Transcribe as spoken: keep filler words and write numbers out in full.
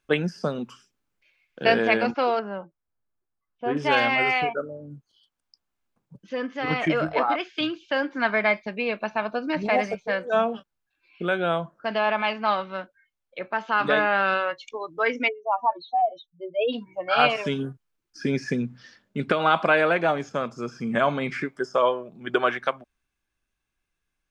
em Santos. Santos é, é gostoso. Santos pois é, mas assim, é... ainda não... Santos é... Eu, eu cresci em Santos, na verdade, sabia? Eu passava todas as minhas Nossa, férias em Santos. Que legal. Que legal. Quando eu era mais nova. Eu passava, aí... tipo, dois meses lá, sabe, de férias? Dezembro, janeiro. Ah, sim. Sim, sim. Então lá a praia é legal em Santos, assim. Realmente o pessoal me deu uma dica boa.